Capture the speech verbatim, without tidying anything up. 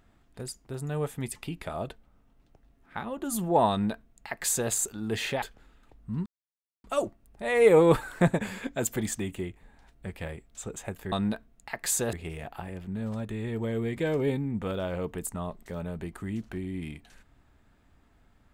There's there's nowhere for me to keycard. How does one access Le Chat? Hmm? Oh, hey oh, that's pretty sneaky. Okay, so let's head through. On access here, I have no idea where we're going, but I hope it's not gonna be creepy.